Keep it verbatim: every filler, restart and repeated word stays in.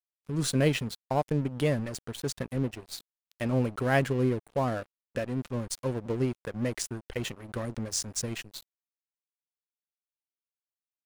Hallucinations often begin as persistent images and only gradually acquire that influence over belief that makes the patient regard them as sensations.